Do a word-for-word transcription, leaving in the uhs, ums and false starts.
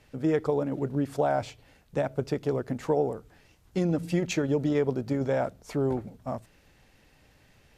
vehicle and it would reflash that particular controller. In the future, you'll be able to do that through uh,